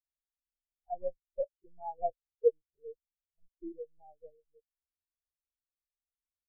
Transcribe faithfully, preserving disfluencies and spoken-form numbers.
I was stretching my legs simply and feeling my way a little.